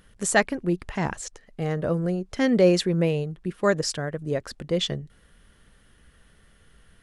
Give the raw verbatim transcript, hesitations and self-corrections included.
The second week passed, and only ten days remained before the start of the expedition.